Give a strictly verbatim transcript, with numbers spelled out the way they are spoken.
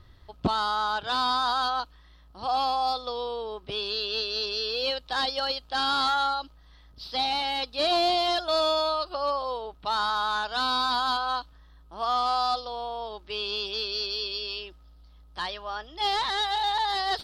Пара голубів та й там сиділо пара голубів, та й вони